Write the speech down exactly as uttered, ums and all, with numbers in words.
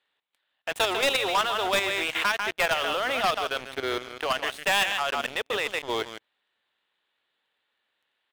And so really one of the ways we had to get our learning algorithm to, to understand how to manipulate food